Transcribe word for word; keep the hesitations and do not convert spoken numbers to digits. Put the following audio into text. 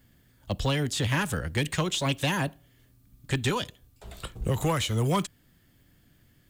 a player to have her. A good coach like that could do it. No question. The one